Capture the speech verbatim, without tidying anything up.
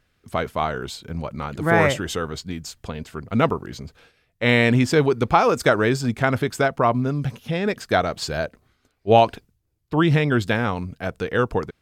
fight fires and whatnot. The right. Forestry Service needs planes for a number of reasons. And he said what the pilots got raises, he kind of fixed that problem. Then the mechanics got upset, walked three hangars down at the airport.